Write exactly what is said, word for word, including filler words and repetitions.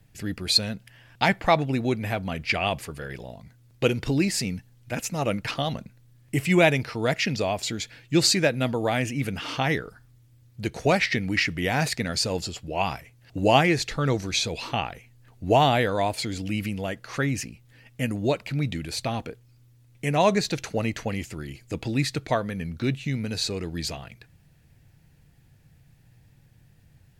three percent, I probably wouldn't have my job for very long. But in policing, that's not uncommon. If you add in corrections officers, you'll see that number rise even higher. The question we should be asking ourselves is why? Why is turnover so high? Why are officers leaving like crazy? And what can we do to stop it? In August of twenty twenty-three, the police department in Goodhue, Minnesota resigned.